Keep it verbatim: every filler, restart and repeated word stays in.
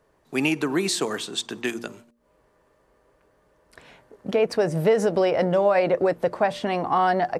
We need the resources to do them. Gaetz was visibly annoyed with the questioning on